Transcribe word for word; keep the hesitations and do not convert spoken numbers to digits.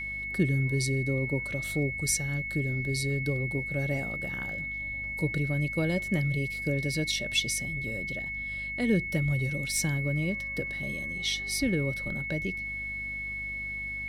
Különböző dolgokra fókuszál, különböző dolgokra reagál. Kopriva Nikolett nemrég költözött Sepsiszentgyörgyre. Előtte Magyarországon élt, több helyen is. Szülőotthona pedig